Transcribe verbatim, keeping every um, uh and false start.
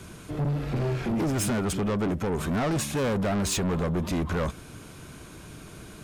Izvrsno je da smo dobili polufinaliste, danas ćemo dobiti i preostale.